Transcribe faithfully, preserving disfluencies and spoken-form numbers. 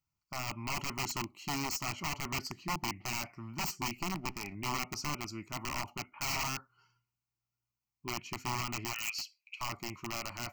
Uh, Multiversal Q slash Altiversal Q will be back this weekend with a new episode as we cover Ultimate Power, which if you want to hear us talking for about a half